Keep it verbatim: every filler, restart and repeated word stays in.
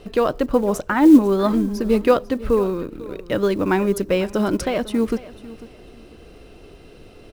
gjort det på vores egen måder. Mm. Så vi har gjort det på, jeg ved ikke, hvor mange vi er tilbage efterhånden, treogtyve